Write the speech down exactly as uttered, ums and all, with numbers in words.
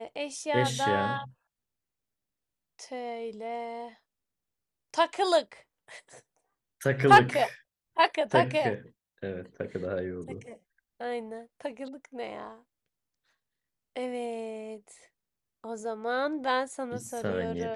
Eşyada Eşya. T ile takılık. Takı. Takılık. Takı takı. Takı. Evet, takı daha iyi oldu. Takı. Aynen. Takılık ne ya? Evet. O zaman ben sana Bir saniye. soruyorum.